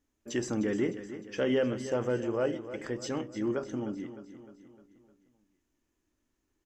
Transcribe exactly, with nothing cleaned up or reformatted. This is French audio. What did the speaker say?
Saint-Galais, Chaillam Serval-du-Rail est chrétien et ouvertement gay.